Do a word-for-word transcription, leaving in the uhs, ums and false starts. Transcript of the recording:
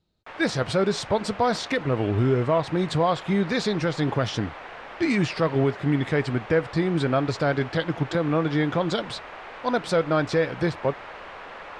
This episode is sponsored by Skip Level, who have asked me to ask you this interesting question. Do you struggle with communicating with dev teams and understanding technical terminology and concepts? On episode ninety-eight of this pod...